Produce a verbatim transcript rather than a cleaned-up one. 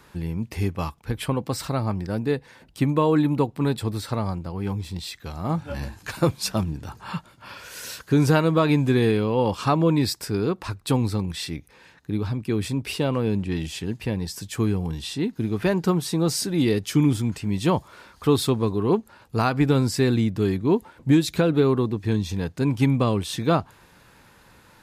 님 대박. 백천 오빠 사랑합니다. 근데 김바울님 덕분에 저도 사랑한다고 영신 씨가. 네, 감사합니다. 근사하는 박인들이에요. 하모니스트 박정성 씨. 그리고 함께 오신 피아노 연주해 주실 피아니스트 조영훈 씨. 그리고 팬텀싱어 쓰리의 준우승 팀이죠. 크로스오버 그룹 라비던스의 리더이고 뮤지컬 배우로도 변신했던 김바울 씨가